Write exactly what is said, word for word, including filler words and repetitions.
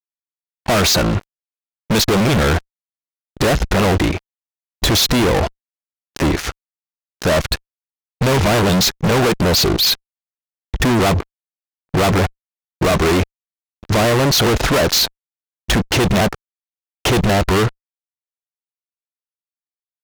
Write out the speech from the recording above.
arson, misdemeanor, death penalty, to steal, thief, theft, no violence, no witnesses, to rob, robbery, robbery, violence or threats, to kidnap, kidnapper,